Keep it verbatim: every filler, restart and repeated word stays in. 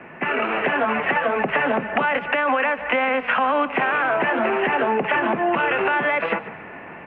Tell them, tell them, tell them, tell them what it's been with us this whole time. Tell them, tell them, tell them what if I let you